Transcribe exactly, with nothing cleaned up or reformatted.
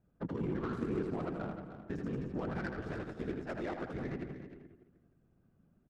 Temple University is one of them. This means one hundred percent of students have the opportunity